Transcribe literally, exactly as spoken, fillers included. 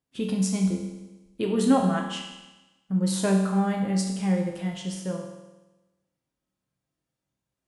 She consented. It was not much, and was so kind as to carry the cash herself.